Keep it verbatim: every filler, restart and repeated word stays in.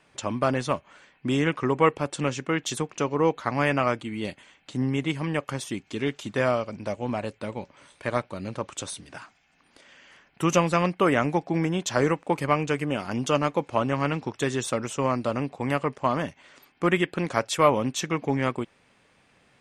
전반에서 미일 글로벌 파트너십을 지속적으로 강화해 나가기 위해 긴밀히 협력할 수 있기를 기대한다고 말했다고 백악관은 덧붙였습니다. 두 정상은 또 양국 국민이 자유롭고 개방적이며 안전하고 번영하는 국제질서를 수호한다는 공약을 포함해 뿌리 깊은 가치와 원칙을 공유하고